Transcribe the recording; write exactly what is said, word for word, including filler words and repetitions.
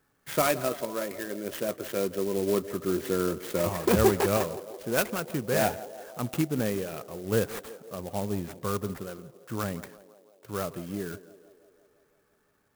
Side hustle right here in this episode is a little Woodford Reserve. So oh, there we go. See, that's not too bad. Yeah. I'm keeping a uh, a list of all these bourbons that I've drank throughout the year.